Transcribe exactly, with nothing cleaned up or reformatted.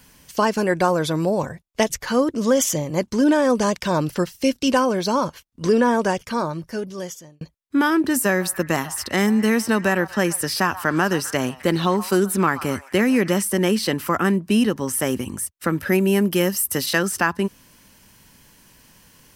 five hundred dollars or more. That's code LISTEN at Blue Nile dot com for fifty dollars off. Blue Nile dot com, code LISTEN. Mom deserves the best, and there's no better place to shop for Mother's Day than Whole Foods Market. They're your destination for unbeatable savings, from premium gifts to show-stopping.